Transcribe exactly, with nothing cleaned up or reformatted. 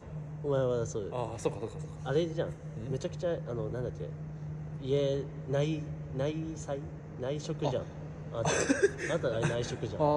お前はそう。ああ、そうかそうかそうか。あれじゃん。めちゃくちゃあのなんだっけ、家内内菜内食じゃん。ああ、あとあれ内食じゃん。